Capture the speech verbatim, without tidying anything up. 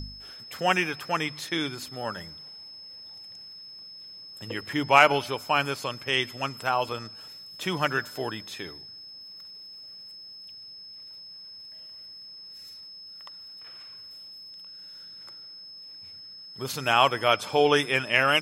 twenty to twenty-two this morning. In your pew Bibles, you'll find this on page one thousand two hundred forty-two. Listen now to God's holy, inerrant,